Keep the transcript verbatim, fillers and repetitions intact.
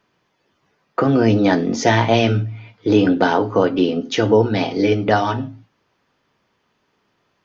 Có người nhận ra em liền bảo gọi điện cho bố mẹ lên đón